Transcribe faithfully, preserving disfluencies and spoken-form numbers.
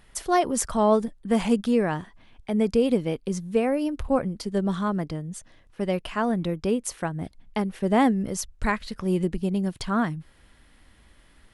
This flight was called the Hegira, and the date of it is very important to the Mohammedans, for their calendar dates from it, and for them is practically the beginning of time.